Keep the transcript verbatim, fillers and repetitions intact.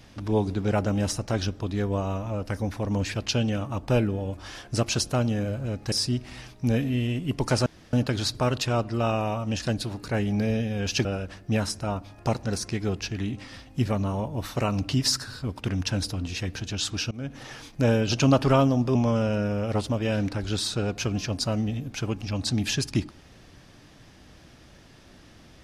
Było, gdyby Rada Miasta także podjęła taką formę oświadczenia, apelu o zaprzestanie tej i, i pokazanie także wsparcia dla mieszkańców Ukrainy, szczególnie miasta partnerskiego, czyli Iwano-Frankivsk, o którym często dzisiaj przecież słyszymy. Rzeczą naturalną było, rozmawiałem także z przewodniczącymi, przewodniczącymi wszystkich